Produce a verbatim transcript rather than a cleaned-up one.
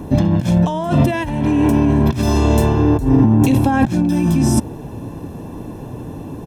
Oh, Daddy, if I could make you